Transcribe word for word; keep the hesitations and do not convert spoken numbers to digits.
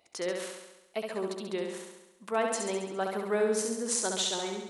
Active, echoed Edith, brightening like a rose in the sunshine.